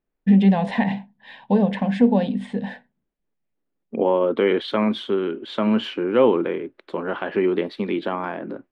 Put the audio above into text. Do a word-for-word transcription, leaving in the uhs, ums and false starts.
就是这道菜，我有尝试过一次。我对生吃生食肉类总是还是有点心理障碍的。